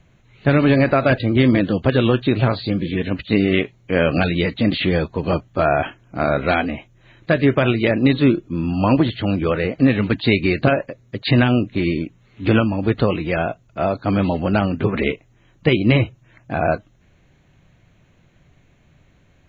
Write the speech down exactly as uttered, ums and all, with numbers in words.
저는 그냥 다다 챙기면도 바자 로직을 심비지 좀지 갈리에 진시에 고갑바 라네 다디 발리야 니주 망부지 총조래 네 좀 붙이게 다 친앙기 줄라 망부토리야 카메 모보낭 두브레 때이네